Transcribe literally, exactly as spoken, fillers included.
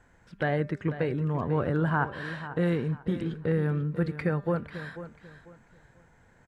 der er i det globale nord, hvor alle har øh, en bil, øh, hvor de kører rundt.